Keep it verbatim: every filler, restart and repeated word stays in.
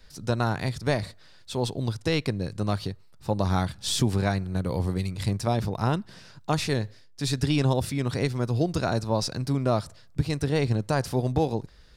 Daarna echt weg. Zoals ondertekende, dan dacht je Van der Haar soeverein naar de overwinning. Geen twijfel aan. Als je tussen drie en half vier nog even met de hond eruit was en toen dacht, het begint te regenen, tijd voor een borrel.